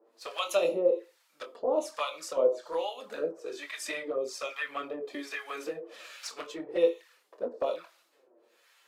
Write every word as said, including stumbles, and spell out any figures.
So once I hit the plus button, so I scroll with this, as you can see it goes Sunday, Monday, Tuesday, Wednesday. So once you hit that button,